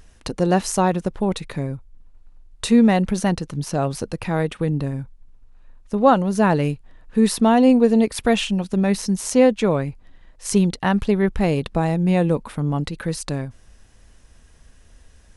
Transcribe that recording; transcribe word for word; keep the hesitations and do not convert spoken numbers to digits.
At the left side of the portico, two men presented themselves at the carriage window. The one was Ali, who, smiling with an expression of the most sincere joy, seemed amply repaid by a mere look from Monte Cristo.